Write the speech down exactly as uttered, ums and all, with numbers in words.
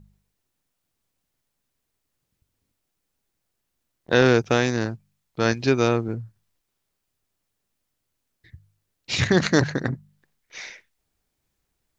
Evet, aynen. Bence de abi.